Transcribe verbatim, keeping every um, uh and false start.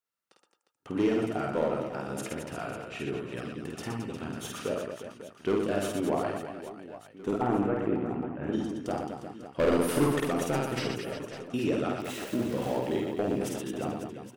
Problemet är bara att Alans karaktär, kirurgen, inte tänder på hennes själv. Don't ask me why. Den andra kvinnan, Rita, har en fruktansvärd personlighet, elak, obehaglig, ångestridande.